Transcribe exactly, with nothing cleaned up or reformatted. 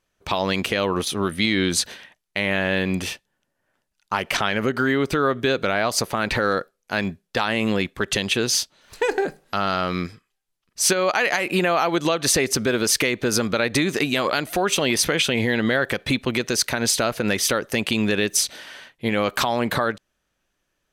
Pauline Kael's reviews, and I kind of agree with her a bit, but I also find her undyingly pretentious. um, so I, I, you know, I would love to say it's a bit of escapism, but I do, you know, unfortunately, especially here in America, people get this kind of stuff and they start thinking that it's, you know, a calling card